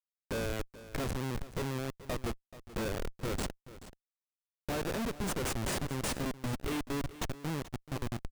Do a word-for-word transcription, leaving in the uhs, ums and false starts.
uh, covering any other uh, person. By the end of this lesson, students will be able to